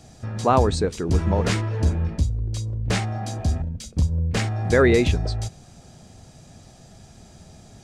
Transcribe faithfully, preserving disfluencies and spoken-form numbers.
Flour sifter with motor. Variations.